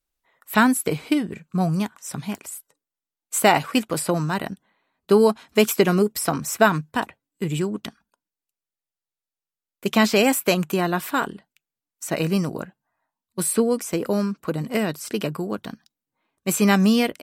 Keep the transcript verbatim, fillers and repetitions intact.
fanns det hur många som helst. Särskilt på sommaren, då växte de upp som svampar ur jorden. Det kanske är stängt i alla fall, sa Elinor och såg sig om på den ödsliga gården med sina mer